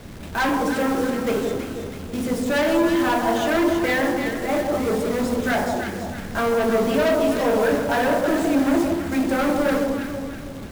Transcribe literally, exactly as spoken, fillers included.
and the strong facilitation. This strategy has a short-term effect on consumer interaction, and when the deal is over, a lot of consumers return to